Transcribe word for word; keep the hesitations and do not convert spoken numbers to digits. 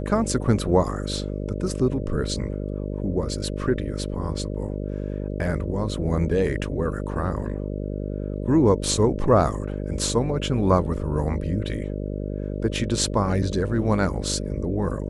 The consequence was that this little person, who was as pretty as possible, and was one day to wear a crown, grew up so proud and so much in love with her own beauty that she despised everyone else in the world.